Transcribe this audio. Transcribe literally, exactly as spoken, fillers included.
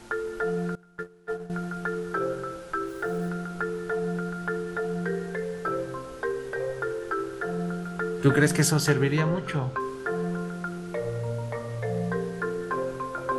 ¿Tú crees que eso serviría mucho?